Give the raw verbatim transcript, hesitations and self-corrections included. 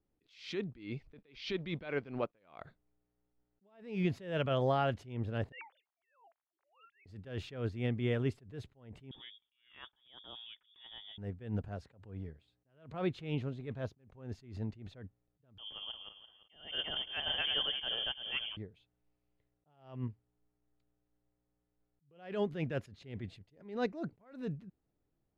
should be, that they should be better than what they are. Well, I think you can say that about a lot of teams, and I think it does show as the N B A, at least at this point, teams and they've been the past couple of years. Now, that'll probably change once you get past midpoint of the season. Teams start dumping years. Um, but I don't think that's a championship team. I mean, like, look, part of the